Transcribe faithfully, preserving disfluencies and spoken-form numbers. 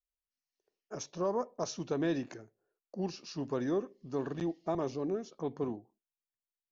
Es troba a Sud-amèrica: curs superior del riu Amazones al Perú.